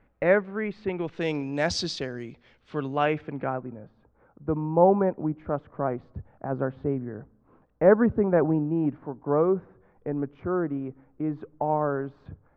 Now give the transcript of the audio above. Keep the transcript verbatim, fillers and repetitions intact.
every single thing necessary for life and godliness. The moment we trust Christ as our Savior, everything that we need for growth and maturity is ours